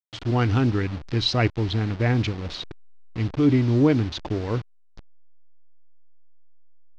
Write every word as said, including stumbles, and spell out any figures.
one hundred disciples and evangelists, including the Women's Corps,